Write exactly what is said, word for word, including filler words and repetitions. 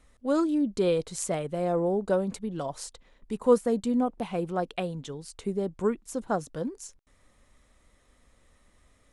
Will you dare to say they are all going to be lost because they do not behave like angels to their brutes of husbands?